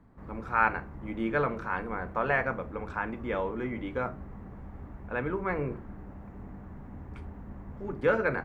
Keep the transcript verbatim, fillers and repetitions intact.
รำคาญอ่ะอยู่ดีก็รำคาญขึ้นมาตอนแรกก็แบบรำคาญนิดเดียวแล้วอยู่ดีก็อะไรไม่รู้แม่งพูดเยอะกันอ่ะ